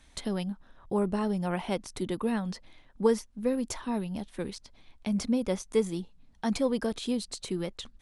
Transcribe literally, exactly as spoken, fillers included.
towing or bowing our heads to the ground was very tiring at first and made us dizzy until we got used to it